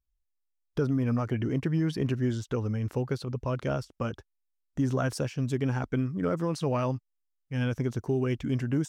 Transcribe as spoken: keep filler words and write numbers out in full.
Doesn't mean I'm not going to do interviews. Interviews is still the main focus of the podcast, but these live sessions are going to happen, you know, every once in a while. And I think it's a cool way to introduce